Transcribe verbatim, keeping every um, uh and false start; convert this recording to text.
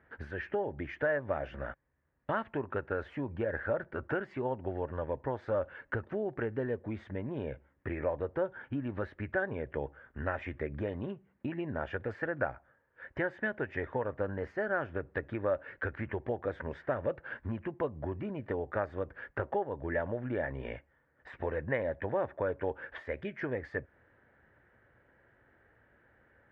Защо обичта е важна? Авторката Сю Герхард търси отговор на въпроса какво определя кои сме ние, природата или възпитанието, нашите гени или нашата среда. Тя смята, че хората не се раждат такива, каквито по-късно стават, нито пък годините оказват такова голямо влияние. Според нея това, в което всеки човек се